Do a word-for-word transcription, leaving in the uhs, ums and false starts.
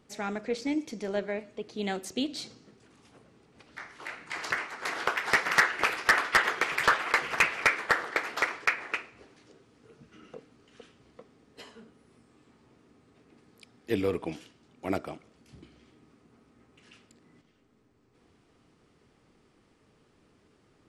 Ramakrishnan to deliver the keynote speech. எல்லோருக்கும் வணக்கம்.